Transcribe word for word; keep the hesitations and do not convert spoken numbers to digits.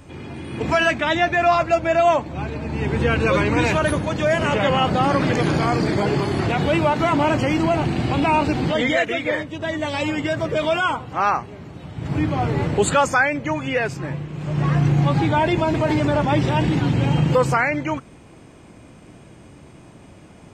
ऊपर से गालियां दे रहे हो आप लोग मेरे को। पुलिस वाले को कुछ जो है ना आप जवाबदार हो। या कोई बात है हमारा शहीद हुआ ना बंदा आपसे पूछा ये गारंटी लगाई हुई है तो देखो ना। हाँ उसका साइन क्यों किया इसने? उसकी गाड़ी बंद पड़ी है मेरा भाई साइन। तो साइन क्यों